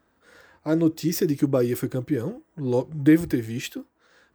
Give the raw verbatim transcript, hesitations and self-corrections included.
a notícia de que o Bahia foi campeão, devo ter visto,